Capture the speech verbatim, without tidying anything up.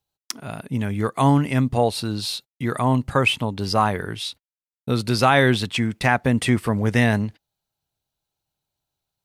uh, you know, your own impulses, your own personal desires, those desires that you tap into from within,